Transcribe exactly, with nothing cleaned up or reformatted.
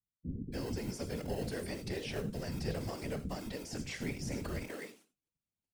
Buildings of an older vintage are blended among an abundance of trees and greenery.